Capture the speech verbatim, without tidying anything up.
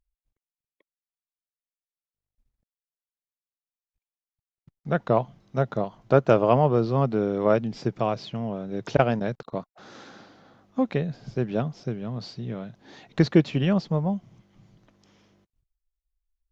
D'accord, d'accord. Toi, tu as vraiment besoin de, ouais, d'une séparation euh, de claire et nette, quoi. Ok, c'est bien, c'est bien aussi, ouais. Qu'est-ce que tu lis en ce moment?